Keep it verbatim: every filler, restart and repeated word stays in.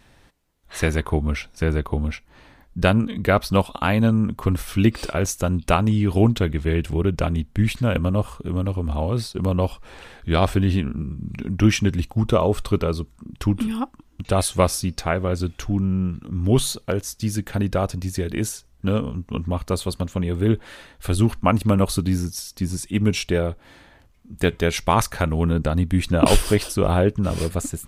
Sehr, sehr komisch, sehr, sehr komisch. Dann gab es noch einen Konflikt, als dann Dani runtergewählt wurde. Dani Büchner, immer noch, immer noch im Haus, immer noch, ja, finde ich, ein durchschnittlich guter Auftritt. Also tut ja. das, was sie teilweise tun muss, als diese Kandidatin, die sie halt ist, ne, und, und macht das, was man von ihr will. Versucht manchmal noch so dieses, dieses Image der, der, der Spaßkanone Dani Büchner aufrecht zu erhalten, aber was jetzt